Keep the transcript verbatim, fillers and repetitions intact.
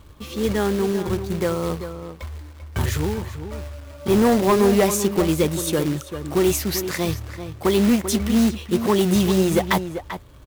d'un nombre qui dort. Un jour, les nombres en ont eu assez qu'on les additionne, qu'on les soustrait, qu'on les multiplie et qu'on les divise à